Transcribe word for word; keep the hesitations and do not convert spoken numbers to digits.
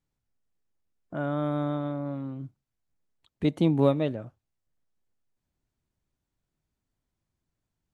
Ahn, Pitbull é melhor.